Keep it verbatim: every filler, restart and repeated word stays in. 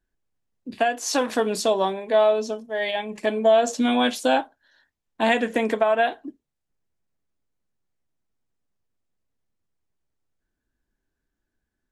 That's so from so long ago. I was a very young kid the last time I watched that. I had to think about it.